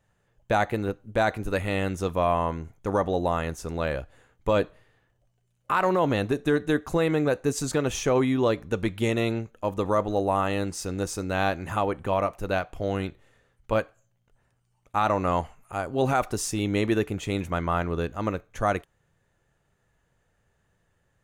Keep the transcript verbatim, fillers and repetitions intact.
back into back into the hands of um, the Rebel Alliance and Leia. But I don't know, man. They're they're claiming that this is going to show you like the beginning of the Rebel Alliance and this and that and how it got up to that point. But I don't know. I, we'll have to see. Maybe they can change my mind with it. I'm going to try to